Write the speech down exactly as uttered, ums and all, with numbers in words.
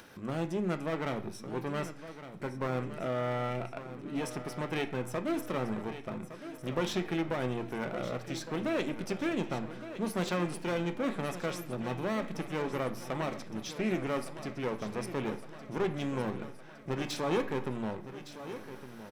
На один на два градуса. Вот у нас, как бы, э, если посмотреть на это с одной стороны, вот там небольшие колебания это арктического льда и потепление там, ну, с начала индустриальной эпохи у нас, кажется, там, на два потеплело градуса, сама Арктика на четыре градуса потеплело там за сто лет. Вроде немного, но для человека это много.